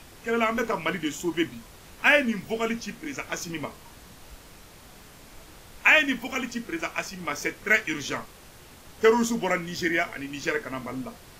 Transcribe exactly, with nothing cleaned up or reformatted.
Quelle est la mettre Mali de sauver bi? Aïe ni vocalité président Assimima. Aïe ni vocalité président Assimima, c'est très urgent. Terrorisme bora Nigeria et Nigeria Kanambala.